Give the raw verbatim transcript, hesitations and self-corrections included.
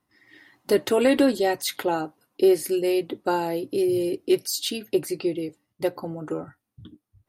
The Toledo Yacht Club is led by its chief executive, the Commodore.